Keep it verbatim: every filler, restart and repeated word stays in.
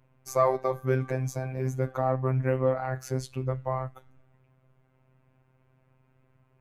South of Wilkinson is the Carbon River access to the park.